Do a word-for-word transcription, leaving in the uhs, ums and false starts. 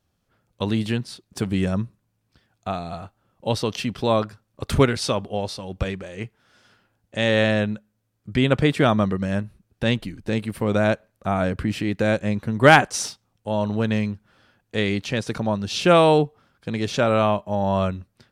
allegiance to V M. Uh, also, cheap plug, a Twitter sub also, baby. And being a Patreon member, man. Thank you. Thank you for that. I appreciate that. And congrats on winning a chance to come on the show. Going to get shouted out on